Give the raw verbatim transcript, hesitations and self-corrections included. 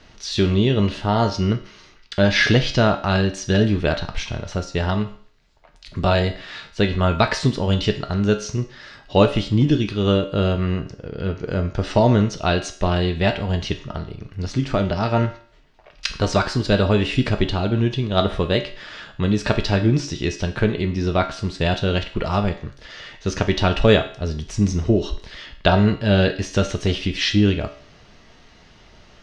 inflationären Phasen äh, schlechter als Value-Werte abschneiden. Das heißt, wir haben bei, sage ich mal, wachstumsorientierten Ansätzen häufig niedrigere ähm, äh, Performance als bei wertorientierten Anlegen. Das liegt vor allem daran, dass Wachstumswerte häufig viel Kapital benötigen, gerade vorweg. Und wenn dieses Kapital günstig ist, dann können eben diese Wachstumswerte recht gut arbeiten. Ist das Kapital teuer, also die Zinsen hoch, dann äh, ist das tatsächlich viel schwieriger.